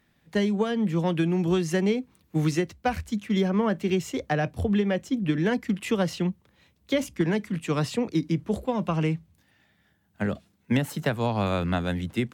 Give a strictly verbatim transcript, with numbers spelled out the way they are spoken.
Taïwan, durant de nombreuses années, vous vous êtes particulièrement intéressé à la problématique de l'inculturation. Qu'est-ce que l'inculturation et, et pourquoi en parler ? Alors, merci d'avoir euh, m'avoir invité